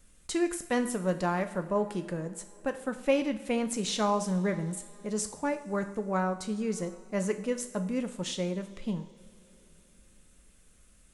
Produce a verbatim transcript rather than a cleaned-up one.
Too expensive a dye for bulky goods, but for faded fancy shawls and ribbons, it is quite worth the while to use it, as it gives a beautiful shade of pink.